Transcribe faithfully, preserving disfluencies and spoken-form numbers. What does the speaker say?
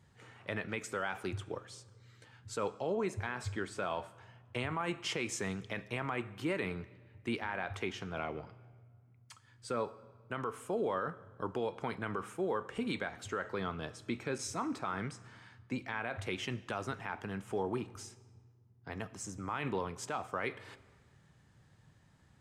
and it makes their athletes worse. So always ask yourself, am I chasing and am I getting the adaptation that I want? So number four, or bullet point number four, piggybacks directly on this, because sometimes the adaptation doesn't happen in four weeks. I know this is mind-blowing stuff, right?